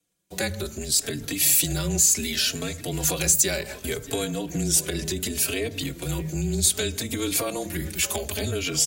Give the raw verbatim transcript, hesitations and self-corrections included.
Notre municipalité finance les chemins pour nos forestières. Il n'y a pas une autre municipalité qui le ferait, puis il n'y a pas une autre municipalité qui veut le faire non plus. Je comprends, là, je